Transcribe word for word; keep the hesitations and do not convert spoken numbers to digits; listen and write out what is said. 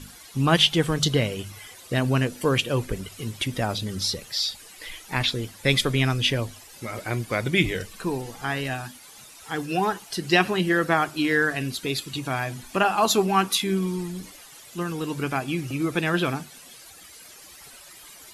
much different today than when it first opened in two thousand six. Ashley, thanks for being on the show. Well, I'm glad to be here. Cool. I uh, I want to definitely hear about E R and Space fifty-five, but I also want to learn a little bit about you. You grew up in Arizona.